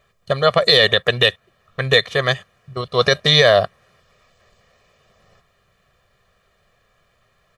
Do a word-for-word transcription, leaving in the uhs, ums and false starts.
จำได้พระเอกเนี่ยเป็นเด็กเป็นเด็กใช่ไหมดูตัวเตี้ย